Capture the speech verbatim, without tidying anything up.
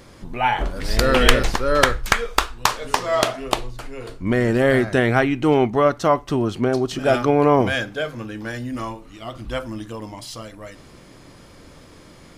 Black. Yes, man. sir. Yes, sir. Yes, sir. What's good? Man, everything. How you doing, bro? Talk to us, man. What you man, got going on? Man, definitely, man. You know, y'all can definitely go to my site right